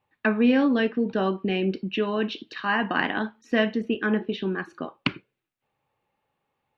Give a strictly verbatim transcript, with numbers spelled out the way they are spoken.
A real local dog named George Tirebiter served as the unofficial mascot.